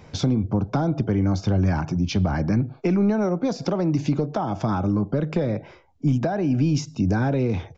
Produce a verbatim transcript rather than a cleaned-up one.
sono importanti per i nostri alleati, dice Biden, e l'Unione Europea si trova in difficoltà a farlo perché il dare i visti, dare